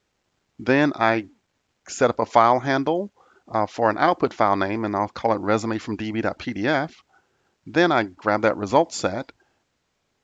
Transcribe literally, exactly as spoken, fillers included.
Then I set up a file handle uh, for an output file name, and I'll call it resume from d b dot p d f. Then I grab that result set,